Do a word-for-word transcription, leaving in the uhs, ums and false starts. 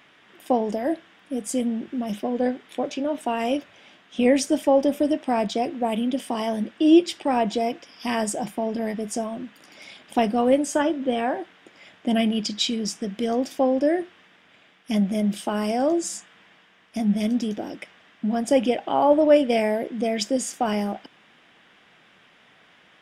folder. It's in my folder fourteen oh five. Here's the folder for the project, Writing to File, and each project has a folder of its own. If I go inside there, then I need to choose the Build folder, and then Files, and then Debug. Once I get all the way there, there's this file.